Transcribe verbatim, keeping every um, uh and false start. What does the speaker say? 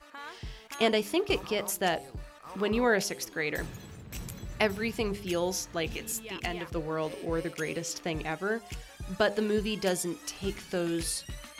And I think it gets that when you are a sixth grader, everything feels like it's yeah, the end yeah. of the world or the greatest thing ever, but the movie doesn't take those